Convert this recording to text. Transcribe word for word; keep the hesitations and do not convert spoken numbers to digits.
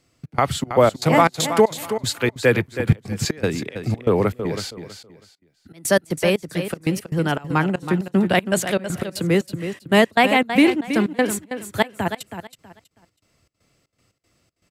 papsugerør, som var et stort fremskridt, da det blev patenteret i atten otteogfirs. Men så tilbage til krig for menneskeheden, er der mange, der synes nu, der er ingen, der skriver en sms. Når jeg drikker en hvilken som helst, drik dig.